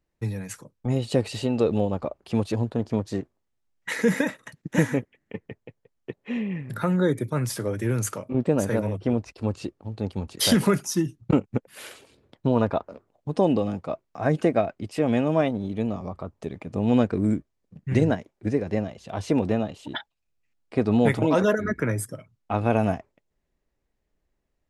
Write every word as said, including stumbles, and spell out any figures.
いいんじゃないですか。めちゃくちゃしんどい。もうなんか気持ちいい、本当に気持ちいい。考えてパンチとか打てるんですか？打てない、打てない。最後の方。気持ち、気持ち。本当に気持ち、気最後。持ちいい。もうなんか、ほとんどなんか、相手が一応目の前にいるのは分かってるけど、もうなんかう、うん。出ない。腕が出ないし、足も出ないし、けどもうとなんかもう上がらなにかくくないですか？上がらない。